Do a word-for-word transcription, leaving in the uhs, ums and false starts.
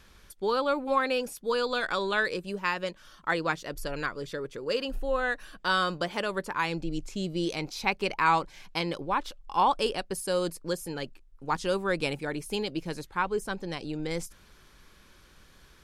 Spoiler warning, spoiler alert if you haven't already watched the episode. I'm not really sure what you're waiting for, um, but head over to I M D B T V and check it out and watch all eight episodes. Listen, like, watch it over again if you've already seen it because there's probably something that you missed.